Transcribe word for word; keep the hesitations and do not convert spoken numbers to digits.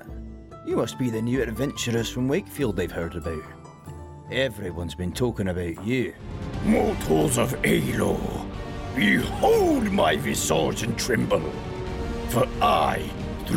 You must be the new adventurers from Wakefield they've heard about. Everyone's been talking about you. Mortals of Alo, behold my visage and tremble, for I